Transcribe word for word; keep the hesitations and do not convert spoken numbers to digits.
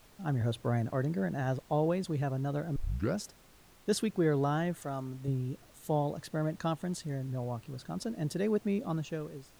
I'm your host, Brian Ardinger, and as always, we have another guest. This week we are live from the Fall Experiment Conference here in Milwaukee, Wisconsin, and today with me on the show is